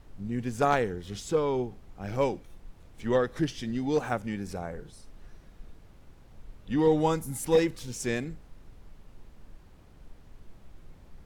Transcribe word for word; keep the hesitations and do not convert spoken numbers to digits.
new desires, or so I hope. If you are a Christian, you will have new desires. You were once enslaved to sin,